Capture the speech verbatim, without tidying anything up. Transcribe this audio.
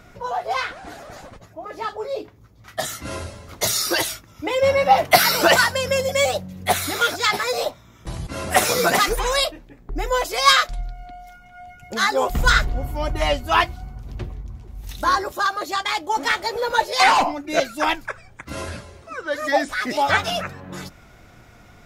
Comment bouli? Mais mais mais mais mais mais mais mais mais mangez à manger. Mais mangez à Aloufa. Vous font des ordres. Bah Aloufa manger à go kagem le manger. Vous font des ordres.